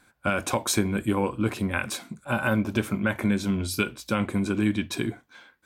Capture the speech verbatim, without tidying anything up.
uh, toxin that you're looking at, and the different mechanisms that Duncan's alluded to.